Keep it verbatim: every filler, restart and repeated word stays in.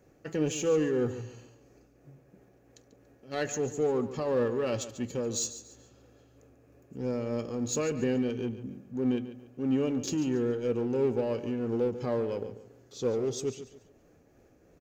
I'm not going to show your actual forward power at rest because uh, on sideband, it, it, when it when you unkey, you're at a low vol, you're at a low power level. So we'll switch.